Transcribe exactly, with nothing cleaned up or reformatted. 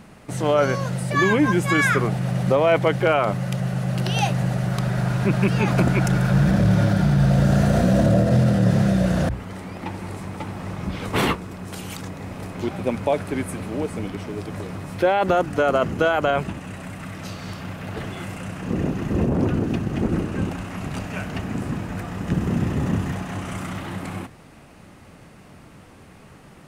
С вами. Ну выйди с той стороны. Давай, пока. Какой-то там пак тридцать восемь или что-то такое. Да-да-да-да-да-да.